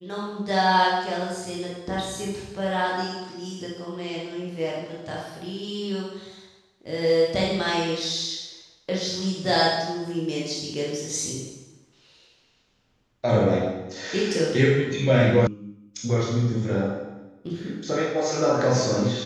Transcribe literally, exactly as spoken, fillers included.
Não me dá aquela cena de estar sempre parada e encolhida como é no inverno, quando está frio. Uh, tenho mais agilidade de movimentos, digamos assim. Ora bem, E tu? eu também gosto, gosto muito do verão, Uhum. principalmente posso andar de calções.